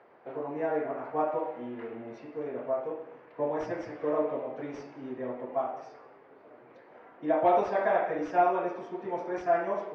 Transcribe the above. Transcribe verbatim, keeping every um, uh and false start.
La economía de Guanajuato y del municipio de Irapuato, como es el sector automotriz y de autopartes. Irapuato se ha caracterizado en estos últimos tres años